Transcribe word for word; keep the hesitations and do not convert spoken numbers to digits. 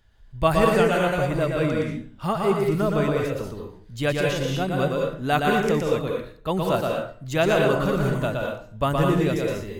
बाहेर जाणारा पहिला बैल हा एक जुना बैल असतो, ज्याच्या शिंगांवर लाकडी चौकट कंसात ज्याला वखर म्हणतात बांधलेली असते.